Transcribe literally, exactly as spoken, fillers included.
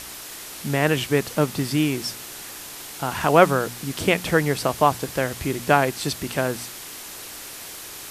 management of disease. Uh, however, you can't turn yourself off to therapeutic diets just because